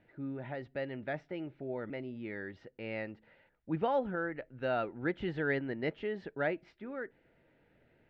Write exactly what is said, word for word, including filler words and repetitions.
who has been investing for many years, and we've all heard the riches are in the niches, right? Stuart,